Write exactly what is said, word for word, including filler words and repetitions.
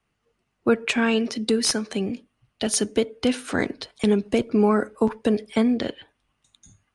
We're trying to do something that's a bit different and a bit more open-ended.